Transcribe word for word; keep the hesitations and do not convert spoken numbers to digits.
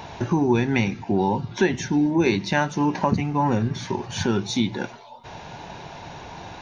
此户为美国最初为加州淘金工人所设计的。